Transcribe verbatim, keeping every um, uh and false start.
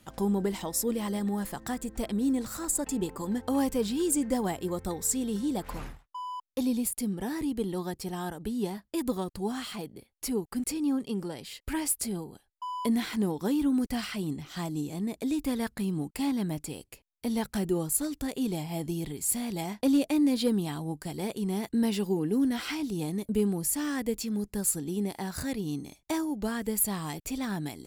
قوموا بالحصول على موافقات التأمين الخاصة بكم وتجهيز الدواء وتوصيله لكم. للاستمرار باللغة العربية اضغط واحد. To continue in English, press two. نحن غير متاحين حالياً لتلقي مكالمتك. لقد وصلت إلى هذه الرسالة لأن جميع وكلائنا مشغولون حالياً بمساعدة متصلين آخرين أو بعد ساعات العمل.